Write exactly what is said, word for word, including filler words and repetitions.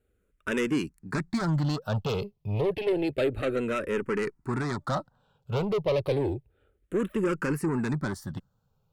అనేది గట్టి అంగిలి అంటే నోటిలోని పైభాగంగా ఏర్పడే పుర్రె యొక్క రెండు పలకలు పూర్తిగా కలిసి ఉండని పరిస్థితి.